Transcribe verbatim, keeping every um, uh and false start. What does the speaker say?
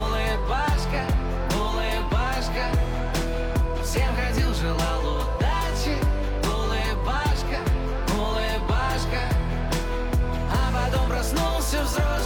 Улыбашка, улыбашка, всем ходил, желал удачи. Улыбашка, улыбашка, а потом проснулся взрослым.